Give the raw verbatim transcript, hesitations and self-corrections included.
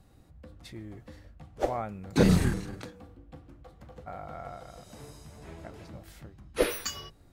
two, one, two. Uh, that was not free.